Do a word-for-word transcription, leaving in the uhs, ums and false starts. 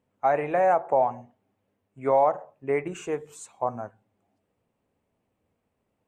I rely upon your ladyship's honour.